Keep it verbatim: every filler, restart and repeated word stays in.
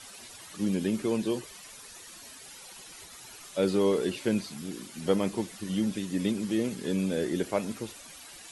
Grüne Linke und so. Also ich finde, wenn man guckt, wie die Jugendlichen die Linken wählen, in äh, Elefantenkostümen,